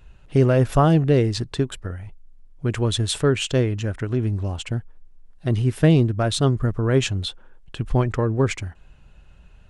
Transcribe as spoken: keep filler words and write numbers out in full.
He lay five days at Tewkesbury, which was his first stage after leaving Gloucester, and he feigned by some preparations to point toward Worcester.